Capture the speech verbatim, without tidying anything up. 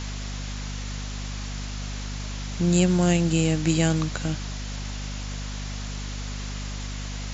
не магия бьянка